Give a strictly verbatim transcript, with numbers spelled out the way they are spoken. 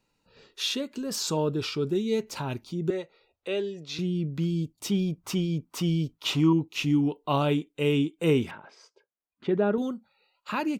شکل ساده شده ترکیب ال جی بی تی تی تی کیو کیو آی ای ای هست که در اون هر یک